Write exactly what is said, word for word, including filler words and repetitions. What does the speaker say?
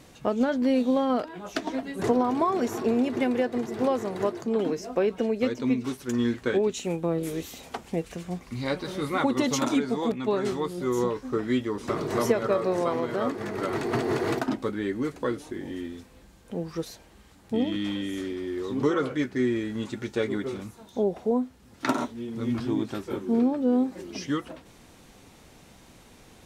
Однажды игла поломалась, и мне прям рядом с глазом воткнулась. Поэтому я поэтому теперь быстро не летает. Очень боюсь этого. Я это все знаю, хоть очки покупаю. На производстве видел сам. Всякое бывало, да? Разные, да? И по две иглы в пальцы, и... Ужас. И лбы разбиты нити притягиватели. Ого. Вот так вот. Ну да. Шьют.